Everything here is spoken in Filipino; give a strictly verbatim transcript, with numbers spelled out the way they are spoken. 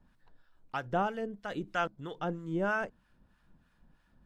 Adalen ta ita no anya